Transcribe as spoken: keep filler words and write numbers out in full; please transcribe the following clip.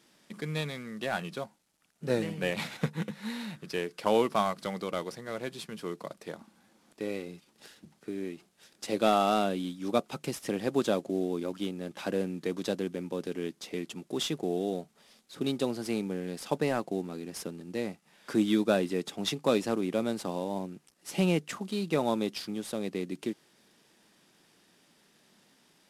끝내는 게 아니죠? 네. 네. 이제 겨울 방학 정도라고 생각을 해주시면 좋을 것 같아요. 네. 그 제가 이 육아 팟캐스트를 해보자고 여기 있는 다른 뇌부자들 멤버들을 제일 좀 꼬시고 손인정 선생님을 섭외하고 막 이랬었는데, 그 이유가 이제 정신과 의사로 일하면서 생애 초기 경험의 중요성에 대해 느낄